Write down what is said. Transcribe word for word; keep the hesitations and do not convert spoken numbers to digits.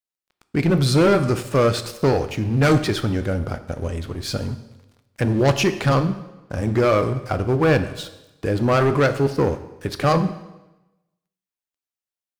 We can observe the first thought. You notice when you're going back that way, is what he's saying. And watch it come and go out of awareness. There's my regretful thought. It's come.